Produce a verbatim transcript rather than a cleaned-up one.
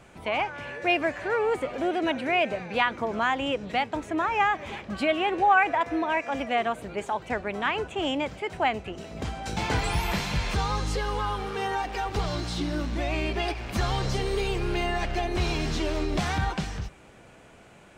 Raver Cruz, Lulu Madrid, Bianco Mali, Betong Sumaya, Jillian Ward at Mark Oliveros this October nineteenth to twentieth. Don't you want me like I want you, baby? Don't you need me like I need you now?